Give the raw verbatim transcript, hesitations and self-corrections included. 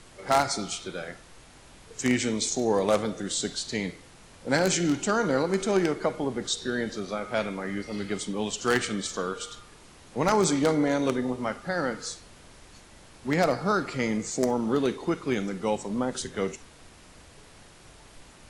passage today, Ephesians four, eleven through sixteen. And as you turn there, let me tell you a couple of experiences I've had in my youth. I'm going to give some illustrations first. When I was a young man living with my parents, we had a hurricane form really quickly in the Gulf of Mexico.